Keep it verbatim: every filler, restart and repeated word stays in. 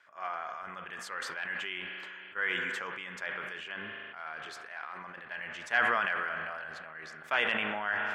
uh, unlimited source of energy, very utopian type of vision, uh, just unlimited energy to everyone. Everyone knows no reason to fight anymore.